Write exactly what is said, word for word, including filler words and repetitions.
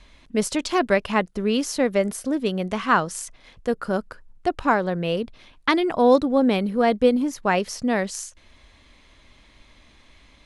Mister Tebrick had three servants living in the house, the cook, the parlour-maid, and an old woman who had been his wife's nurse.